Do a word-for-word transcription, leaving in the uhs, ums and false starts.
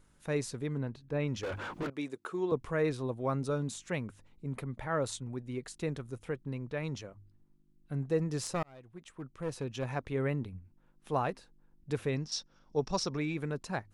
face of imminent danger would be the cool appraisal of one's own strength in comparison with the extent of the threatening danger, and then decide which would presage a happier ending: flight, defense, or possibly even attack.